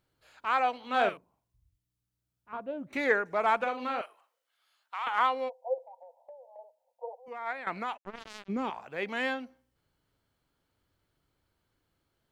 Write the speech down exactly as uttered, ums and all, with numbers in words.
I don't know. I do care, but I don't know. I, I want who I am, not not. Amen?